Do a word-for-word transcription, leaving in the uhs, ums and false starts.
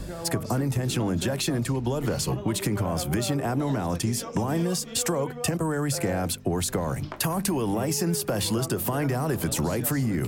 Risk of unintentional injection into a blood vessel, which can cause vision abnormalities, blindness, stroke, temporary scabs, or scarring. Talk to a licensed specialist to find out if it's right for you.